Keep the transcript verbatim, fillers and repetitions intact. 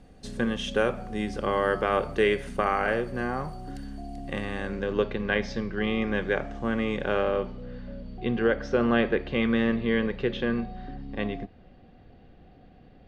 Finished up. These are about day five now, and they're looking nice and green. They've got plenty of indirect sunlight that came in here in the kitchen, and you can